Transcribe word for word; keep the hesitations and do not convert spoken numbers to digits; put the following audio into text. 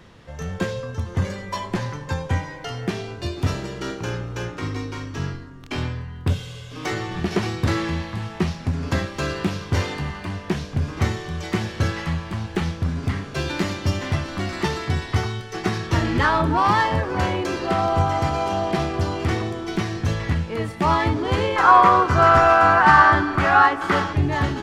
Now my rainbow is finally over, and here I sit remembering